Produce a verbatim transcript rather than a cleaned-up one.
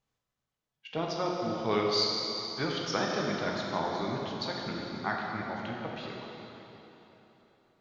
Staatsrat Buchholz wirft seit der Mittagspause mit zerknüllten Akten auf den Papierkorb.